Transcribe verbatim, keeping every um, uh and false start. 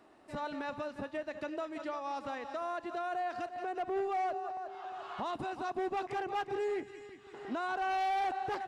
साल महफल सजे ते कंधों में आवाज आए ताजदार खत्म नबूवत हाफिज अबू बकर मदनी नारे